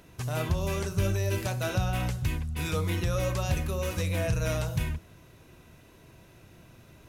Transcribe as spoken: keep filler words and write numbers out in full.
A bordo del català, lo millor barco de guerra.